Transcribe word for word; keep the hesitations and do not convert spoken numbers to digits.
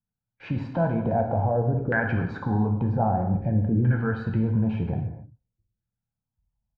She studied at the Harvard Graduate School of Design and the University of Michigan.